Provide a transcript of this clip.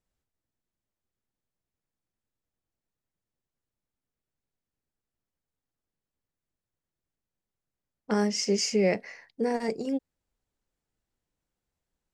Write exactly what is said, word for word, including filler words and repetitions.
啊，是是，那英